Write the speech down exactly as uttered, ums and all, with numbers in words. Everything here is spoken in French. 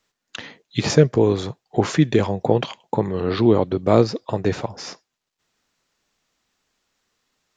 Il s'impose au fil des rencontres comme un joueur de base en défense.